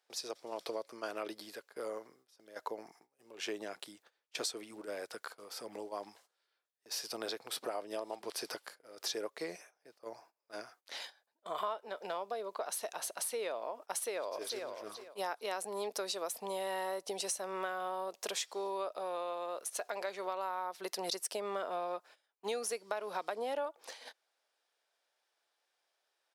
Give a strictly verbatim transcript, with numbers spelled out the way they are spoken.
si zapamatovat jména lidí, tak se mi jako mlží nějaký časový údaje, tak se omlouvám, jestli to neřeknu správně, ale mám pocit, tak tři roky je to, ne? Aha, no, no Bajvoko, asi, asi, asi jo, asi jo. Asi jo. Já, já zmíním to, že vlastně tím, že jsem uh, trošku uh, se angažovala v litoměřickém uh, music baru Habanero,